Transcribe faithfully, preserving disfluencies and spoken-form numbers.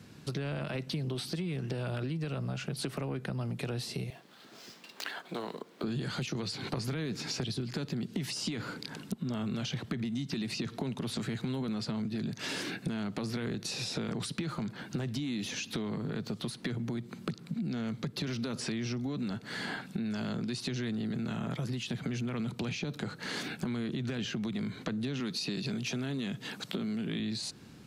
для ай ти-индустрии, для лидера нашей цифровой экономики России? Ну, я хочу вас поздравить с результатами и всех наших победителей, всех конкурсов, их много на самом деле, поздравить с успехом. Надеюсь, что этот успех будет подтверждаться ежегодно достижениями на различных международных площадках. Мы и дальше будем поддерживать все эти начинания.